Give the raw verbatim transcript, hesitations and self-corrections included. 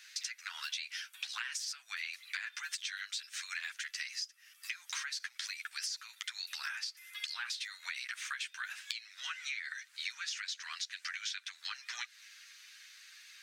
Technology blasts away bad breath germs and food aftertaste. New Crest Complete with Scope Dual Blast. Blast your way to fresh breath. In one year, U S restaurants can produce up to one point